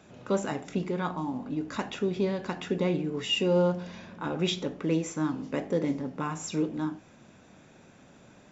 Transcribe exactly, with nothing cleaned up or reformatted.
cause I figured out oh you cut through here cut through there you sure uh reach the place ah better than the bus route lah